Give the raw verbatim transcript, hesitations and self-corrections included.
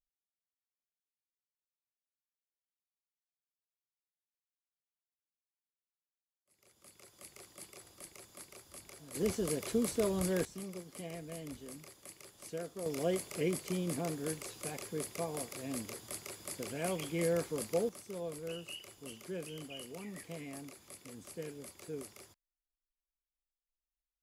This is a two-cylinder single-cam engine, Serco Light eighteen hundreds factory power engine. The valve gear for both cylinders was driven by one cam instead of two.